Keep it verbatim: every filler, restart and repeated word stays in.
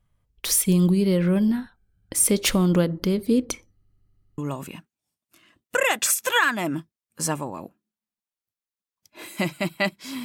Tusingwire Rona, Seczondwa David. Królowie. Precz z tranem! Zawołał.